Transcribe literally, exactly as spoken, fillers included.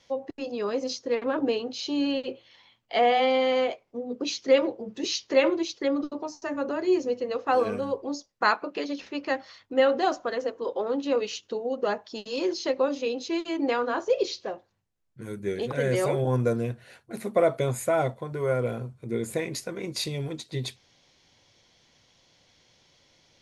opiniões extremamente é, um extremo, do extremo do extremo do conservadorismo, entendeu? Falando é. uns papos que a gente fica, meu Deus, por exemplo, onde eu estudo aqui, chegou gente neonazista. Meu Deus, é essa onda, né? Mas foi para pensar, quando eu era adolescente, também tinha muita gente